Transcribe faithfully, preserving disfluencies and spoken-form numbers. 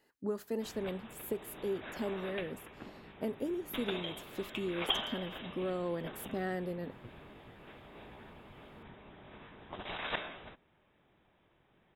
we'll finish them in six, eight, ten years. And any city needs fifty years to kind of grow and expand in an